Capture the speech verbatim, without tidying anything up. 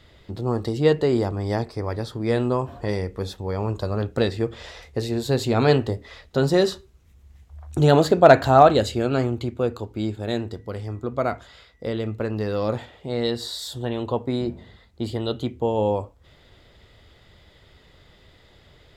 ciento noventa y siete y a medida que vaya subiendo eh, pues voy aumentando el precio y así sucesivamente. Entonces digamos que para cada variación hay un tipo de copy diferente. Por ejemplo, para el emprendedor es sería un copy diciendo tipo